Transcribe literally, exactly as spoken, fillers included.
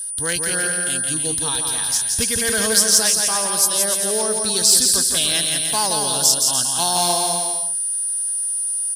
Breaker, Breaker and Google Podcasts. Pick your favorite host of the site and follow us there, or be a super fan and follow us on all